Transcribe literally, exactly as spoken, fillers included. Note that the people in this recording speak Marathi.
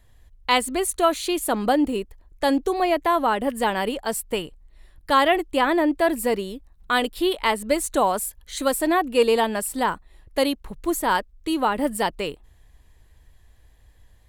ॲस्बेस्टॉसशी संबंधित तंतुमयता वाढत जाणारी असते, कारण त्यानंतर जरी आणखी ॲस्बेस्टॉस श्वसनात गेलेला नसला तरी फुफ्फुसात ती वाढत जाते.